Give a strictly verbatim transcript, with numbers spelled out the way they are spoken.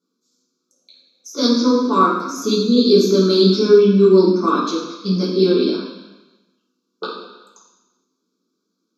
Central Park, Sydney is the major renewal project in the area.